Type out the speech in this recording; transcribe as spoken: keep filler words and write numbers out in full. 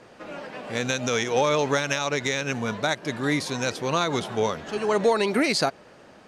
And then the oil ran out again and went back to Greece, and that's when I was born. So you were born in Greece?